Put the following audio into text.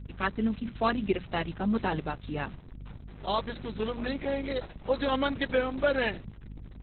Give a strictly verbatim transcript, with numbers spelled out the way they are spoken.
कातिलों की फौरी गिरफ्तारी का मुतालबा किया। आप इसको जुल्म नहीं कहेंगे? वो जो अमन के पैगंबर हैं,